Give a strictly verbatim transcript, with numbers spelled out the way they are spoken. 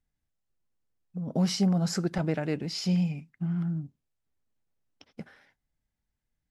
もう美味しいものすぐ食べられるし、うん。いや、